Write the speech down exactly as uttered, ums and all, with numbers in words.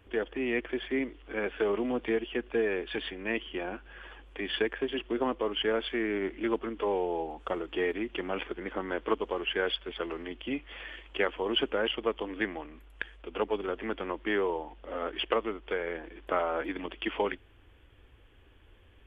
ότι αυτή η έκθεση ε, θεωρούμε ότι έρχεται σε συνέχεια της έκθεσης που είχαμε παρουσιάσει λίγο πριν το καλοκαίρι και μάλιστα την είχαμε πρώτο παρουσιάσει στη Θεσσαλονίκη και αφορούσε τα έσοδα των Δήμων. Τον τρόπο δηλαδή με τον οποίο ε, εισπράττονται τα, οι δημοτικοί φόροι